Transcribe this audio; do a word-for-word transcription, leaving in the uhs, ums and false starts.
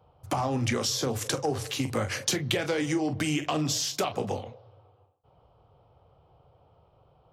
Bound yourself to Oathkeeper. Together you'll be unstoppable.